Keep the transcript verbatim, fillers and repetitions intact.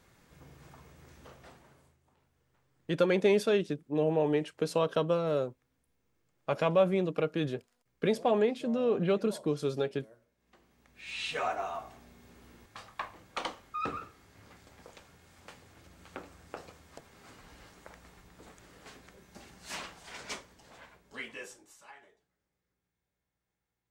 E também tem isso aí, que normalmente o pessoal acaba, acaba vindo pra pedir. Principalmente do, de outros cursos, né? Que... Shut up.